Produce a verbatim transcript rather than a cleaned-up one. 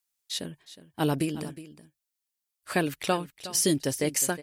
alla bilder. Självklart syntes det exakt